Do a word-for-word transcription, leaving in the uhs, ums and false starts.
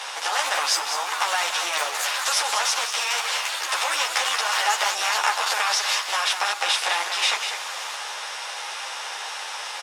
len rozumom, ale aj vierou. To sú vlastne tie dvoje krídla hľadania, ako to raz náš pápež František